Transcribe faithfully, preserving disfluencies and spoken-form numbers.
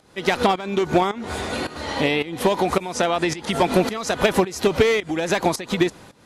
Les cartons à vingt-deux points. Et une fois qu'on commence à avoir des équipes en confiance, après il faut les stopper. Et Boulazac, on sait qu'il